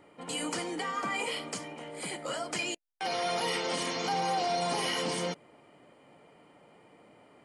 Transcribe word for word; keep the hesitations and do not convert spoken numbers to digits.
You and I will be